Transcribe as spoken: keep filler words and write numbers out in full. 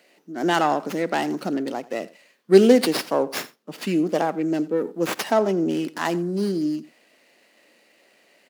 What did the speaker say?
not all, because everybody ain't gonna come to me like that. Religious folks, a few that I remember, was telling me I need